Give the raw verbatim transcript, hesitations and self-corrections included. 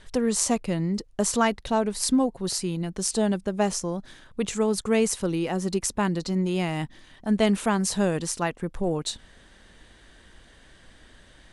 After a second, a slight cloud of smoke was seen at the stern of the vessel, which rose gracefully as it expanded in the air, and then Franz heard a slight report.